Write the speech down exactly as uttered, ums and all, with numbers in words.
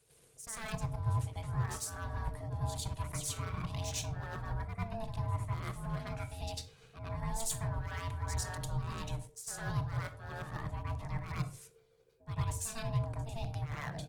Signs of the movement across hollow compulsion extrapolation lava one perpendicular for four hundred feet and arose from a wide horizontal edge of solid black lava of irregular breadth, but extending completely out.